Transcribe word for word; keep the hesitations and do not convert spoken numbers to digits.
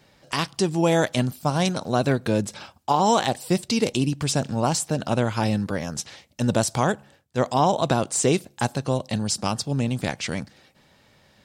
activewear, and fine leather goods, all at fifty to eighty percent less than other high-end brands. And the best part? They're all about safe, ethical, and responsible manufacturing.